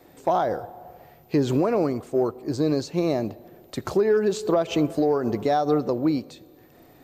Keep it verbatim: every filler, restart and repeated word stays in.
fire. His winnowing fork is in his hand to clear his threshing floor and to gather the wheat